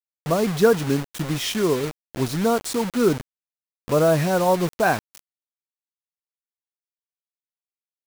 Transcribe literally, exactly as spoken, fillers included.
My judgment, to be sure, was not so good, but I had all the facts.